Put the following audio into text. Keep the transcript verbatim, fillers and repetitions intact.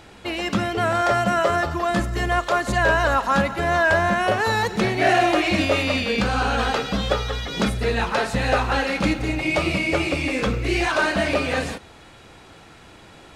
بنارك وسط الحشا حرقتني بنارك وسط الحشا حرقتني ردي علي